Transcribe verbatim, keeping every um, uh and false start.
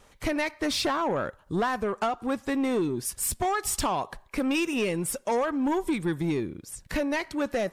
Connect the Shower, lather up with the news, sports talk, comedians, or movie reviews. Connect with that